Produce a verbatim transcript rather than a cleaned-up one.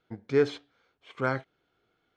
distract